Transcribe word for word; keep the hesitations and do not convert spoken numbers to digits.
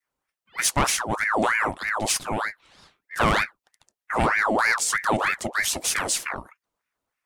especially around industry, that you really want to go to be successful.